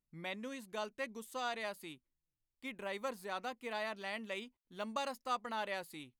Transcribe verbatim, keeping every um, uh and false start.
ਮੈਨੂੰ ਇਸ ਗੱਲ 'ਤੇ ਗੁੱਸਾ ਆ ਰਿਹਾ ਸੀ ਕਿ ਡਰਾਈਵਰ ਜ਼ਿਆਦਾ ਕਿਰਾਇਆ ਲੈਣ ਲਈ ਲੰਬਾ ਰਸਤਾ ਅਪਣਾ ਰਿਹਾ ਸੀ।